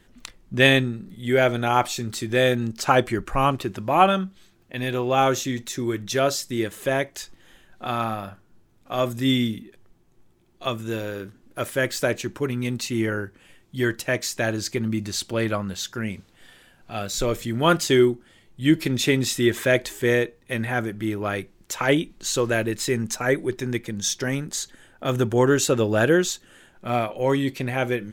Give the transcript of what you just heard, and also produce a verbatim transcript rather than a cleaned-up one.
then you have an option to then type your prompt at the bottom, and it allows you to adjust the effect uh, of the of the effects that you're putting into your your text that is going to be displayed on the screen. Uh, so if you want to, you can change the effect fit and have it be like tight so that it's in tight within the constraints of the borders of the letters, uh, or you can have it